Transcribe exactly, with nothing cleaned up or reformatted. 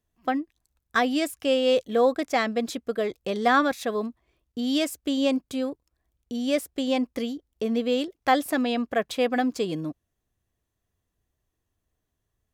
I S K A ലോക ചാമ്പ്യൻഷിപ്പുകൾ എല്ലാ വർഷവും ഇ.എസ്.പി.എൻ റ്റു, ഇ.എസ്.പി.എൻ ത്രീ എന്നിവയിൽ തത്സമയം പ്രക്ഷേപണം ചെയ്യുന്നു.